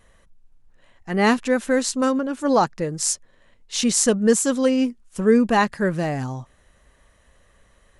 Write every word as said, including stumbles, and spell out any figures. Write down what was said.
And after a first moment of reluctance, she submissively threw back her veil.